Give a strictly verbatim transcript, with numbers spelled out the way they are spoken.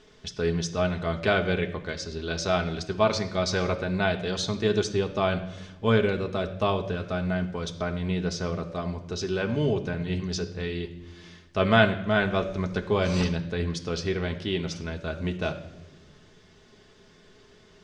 mistä ihmiset ainakaan käy verikokeissa silleen säännöllisesti, varsinkaan seuraten näitä. Jos on tietysti jotain oireita tai tauteja tai näin poispäin, niin niitä seurataan, mutta silleen muuten ihmiset ei, tai mä en, mä en välttämättä koe niin, että ihmiset olisi hirveän kiinnostuneita, että mitä